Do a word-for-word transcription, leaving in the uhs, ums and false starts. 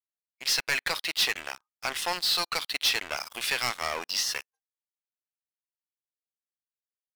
Il s'appelle Corticella, Alfonso Corticella, rue Ferrara au dix-sept.